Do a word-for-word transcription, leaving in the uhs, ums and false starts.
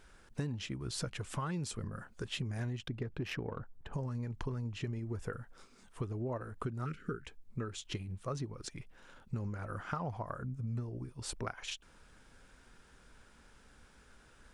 Then she was such a fine swimmer that she managed to get to shore, towing and pulling Jimmy with her, for the water could not hurt Nurse Jane Fuzzy Wuzzy, no matter how hard the mill wheel splashed.